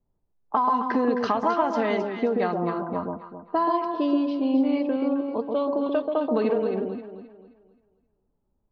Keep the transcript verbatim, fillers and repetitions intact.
아, 그 가사가 잘 기억이 안 나. 막, 사키 시네루, 어쩌고 저쩌고, 막 이런 거, 이런 거.